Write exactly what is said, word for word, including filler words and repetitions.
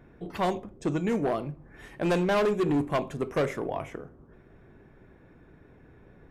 pump to the new one, and then mounting the new pump to the pressure washer.